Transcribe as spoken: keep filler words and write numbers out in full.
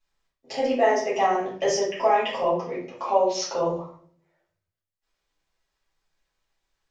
Teddy Bears began as a grindcore group called Skull.